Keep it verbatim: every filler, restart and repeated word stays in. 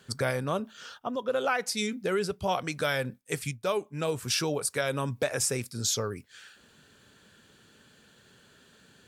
going on. I'm not going to lie to you. There is a part of me going, if you don't know for sure what's going on, better safe than sorry.